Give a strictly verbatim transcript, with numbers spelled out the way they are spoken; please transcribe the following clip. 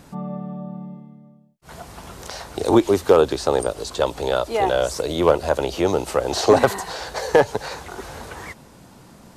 Yeah, we, we've got to do something about this jumping up, yes. you know, so you won't have any human friends left.